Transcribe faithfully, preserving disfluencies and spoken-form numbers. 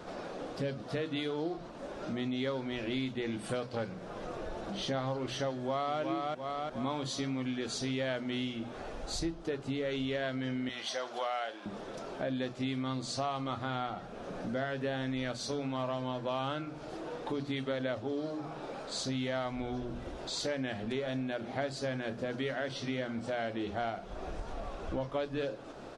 تبتدئ من يوم عيد الفطر. شهر شوال موسم لصيام ستة أيام من شوال، التي من صامها بعد أن يصوم رمضان كتب له صيام سنة، لأن الحسنة بعشر أمثالها. وقد